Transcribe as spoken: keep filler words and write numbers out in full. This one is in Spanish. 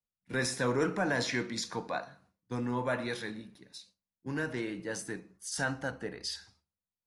Restauró el palacio episcopal, donó varias reliquias, una de ellas de Santa Teresa.